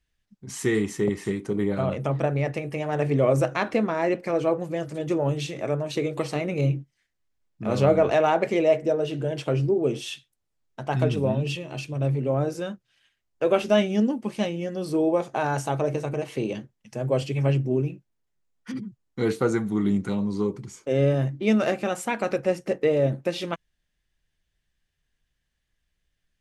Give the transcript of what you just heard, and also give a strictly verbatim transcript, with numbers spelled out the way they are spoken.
Sei, sei, sei, tô Então, ligado. então para mim, a Tenten é maravilhosa. A Temária, porque ela joga um vento também de longe, ela não chega a encostar em ninguém. Ela Da joga, hora. ela abre aquele leque dela gigante com as luas, ataca de Uhum. longe, acho maravilhosa. Eu gosto da Ino, porque a Ino zoa a Sakura, que a Sakura é feia. Então eu gosto de quem faz bullying. Eu gosto de fazer bullying, então, nos outros. É, Ino é aquela Sakura, te- te- te- é, teste de